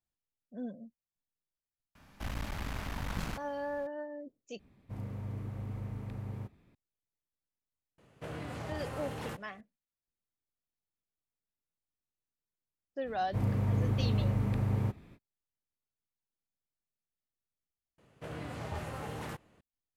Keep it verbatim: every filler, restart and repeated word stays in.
嗯，呃，几是物品吗？是人还是地名？